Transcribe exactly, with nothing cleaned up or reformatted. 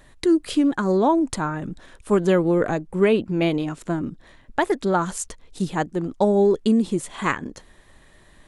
took him a long time, for there were a great many of them, but at last he had them all in his hand.